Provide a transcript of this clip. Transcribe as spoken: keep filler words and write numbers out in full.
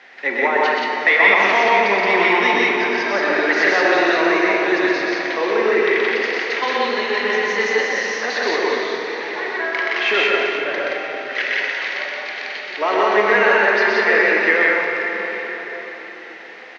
Hey, watch it. Hey, on the phone you told me you were legal. I said I was in a legal business. Totally legal. Totally legal business is this? That's cool. Sure. La la la la.